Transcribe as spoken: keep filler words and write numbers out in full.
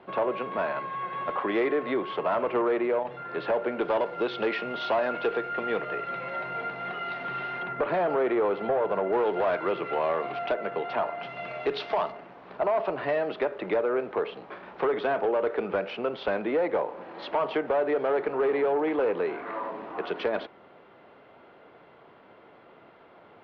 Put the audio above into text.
Intelligent man, a creative use of amateur radio is helping develop this nation's scientific community. But ham radio is more than a worldwide reservoir of technical talent. It's fun, and often hams get together in person. For example, at a convention in San Diego, sponsored by the American Radio Relay League. It's a chance